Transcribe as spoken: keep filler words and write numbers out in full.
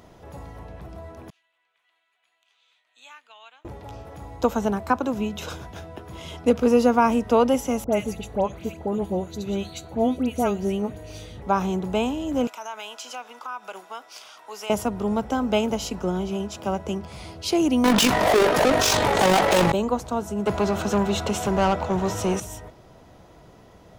E agora, tô fazendo a capa do vídeo. Depois eu já varri todo esse excesso de pó que ficou no rosto, gente, com um pincelzinho, varrendo bem delicadamente. Já vim com a bruma. Usei essa bruma também da Xiglan, gente, que ela tem cheirinho de coco. Ela é bem gostosinha. Depois eu vou fazer um vídeo testando ela com vocês.